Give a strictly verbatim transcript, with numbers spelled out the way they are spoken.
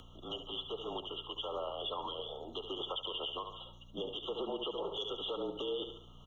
Me entristece mucho escuchar a Jaume decir estas cosas, ¿no? Me entristece mucho porque precisamente